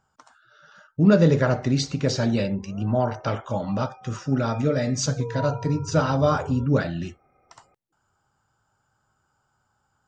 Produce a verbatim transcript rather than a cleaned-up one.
Una delle caratteristiche salienti di Mortal Kombat fu la violenza che caratterizzava i duelli.